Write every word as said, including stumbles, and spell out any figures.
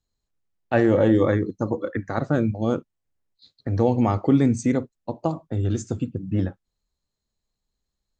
ايوه ايوه ايوه. طب انت عارفه ان هو ان هو مع كل نسيره بتتقطع هي لسه في تتبيله.